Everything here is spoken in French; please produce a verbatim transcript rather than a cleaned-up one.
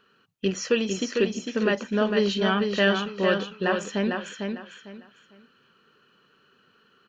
Il sollicite le diplomate norvégien Per Svaad Larsen.